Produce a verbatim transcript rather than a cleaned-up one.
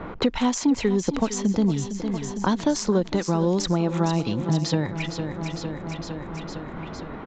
They're passing through the Port Saint-Denis. Athos looked at Raoul's way of riding and observed.